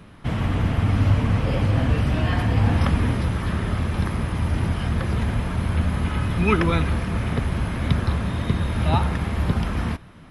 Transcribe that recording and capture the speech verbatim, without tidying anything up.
Muy bueno.